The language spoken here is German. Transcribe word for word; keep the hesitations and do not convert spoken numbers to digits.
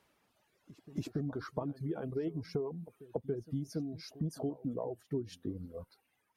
Ich bin gespannt wie ein Regenschirm, ob er diesen Spießrutenlauf durchstehen wird.